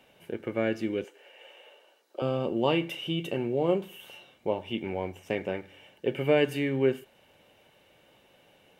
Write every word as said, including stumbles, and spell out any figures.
It provides you with uh, light, heat, and warmth. Well, heat and warmth, same thing. It provides you with